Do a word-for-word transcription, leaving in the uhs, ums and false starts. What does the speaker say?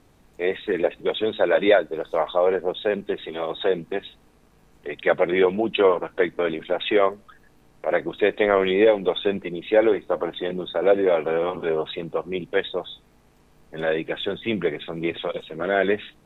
es eh, la situación salarial de los trabajadores docentes y no docentes, eh, que ha perdido mucho respecto de la inflación. Para que ustedes tengan una idea, un docente inicial hoy está percibiendo un salario de alrededor de doscientos mil pesos en la dedicación simple, que son diez horas semanales,